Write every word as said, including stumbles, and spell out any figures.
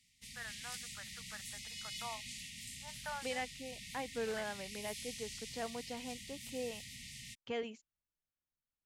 pero no súper, súper tétrico todo. Y entonces, Mira que, ay, dime, perdóname, mira que yo he escuchado mucha gente que, que dice